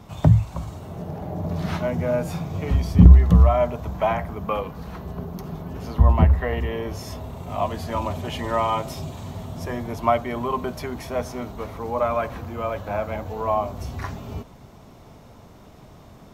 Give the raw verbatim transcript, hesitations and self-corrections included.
Alright guys, here you see we've arrived at the back of the boat. This is where my crate is, obviously all my fishing rods. Say this might be a little bit too excessive, but for what I like to do, I like to have ample rods.